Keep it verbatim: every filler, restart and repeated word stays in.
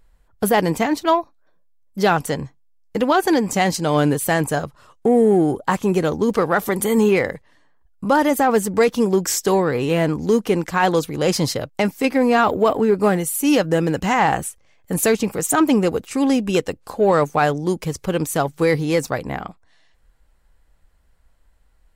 Was that intentional? Johnson: It wasn't intentional in the sense of, ooh, I can get a Looper reference in here. But as I was breaking Luke's story and Luke and Kylo's relationship and figuring out what we were going to see of them in the past and searching for something that would truly be at the core of why Luke has put himself where he is right now,